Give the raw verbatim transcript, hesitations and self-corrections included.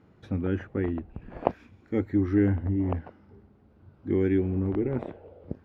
дальше поедет. Как и уже и говорил много раз,